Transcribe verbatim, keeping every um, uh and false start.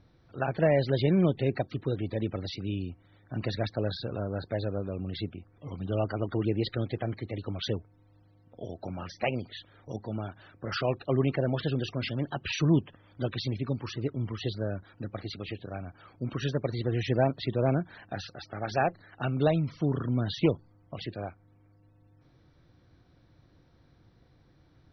L'altre és la gent no té cap tipus de criteri per decidir en què es gasta les, la despesa de, del municipi. O millor l'alcalde el que hauria de dir és que no té tant criteri com el seu, o com els tècnics, o com a... però això l'únic que demostra és un desconeixement absolut del que significa un procés, un procés de, de participació ciutadana. Un procés de participació ciutadana, ciutadana es, està basat en la informació al ciutadà.